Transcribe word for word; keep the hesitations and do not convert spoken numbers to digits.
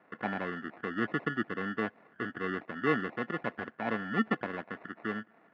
Cámara de Industria. Y ese es el diferente entre ellos también. Los otros aportaron mucho para la construcción